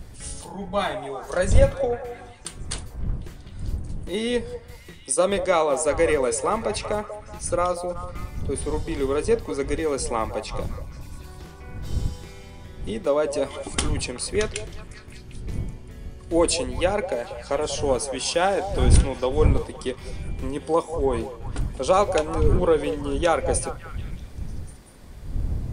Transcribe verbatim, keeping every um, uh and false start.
Врубаем его в розетку. И замигала, загорелась лампочка сразу. То есть врубили в розетку, загорелась лампочка. И давайте включим свет. Очень ярко, хорошо освещает, то есть ну довольно-таки неплохой. Жалко уровень яркости